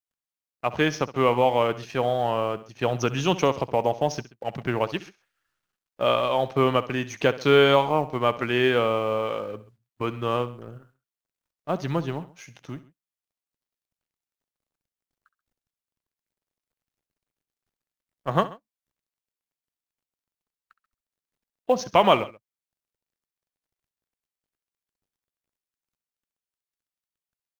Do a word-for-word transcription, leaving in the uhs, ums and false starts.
Après, ça peut avoir euh, différents, euh, différentes allusions, tu vois, frappeur d'enfant, c'est un peu péjoratif. Euh, on peut m'appeler éducateur, on peut m'appeler euh, bonhomme. Ah, dis-moi, dis-moi, je suis tout oui. Uh -huh. Oh, c'est pas mal.